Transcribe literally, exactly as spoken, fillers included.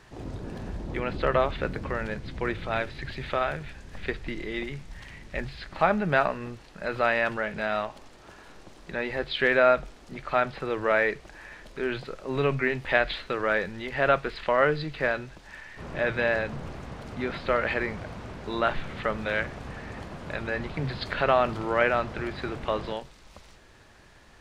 You want to start off at the coordinates forty-five, sixty-five, fifty, eighty, and just climb the mountain as I am right now. You know, you head straight up, you climb to the right, there's a little green patch to the right, and you head up as far as you can, and then you'll start heading left from there, and then you can just cut on right on through to the puzzle.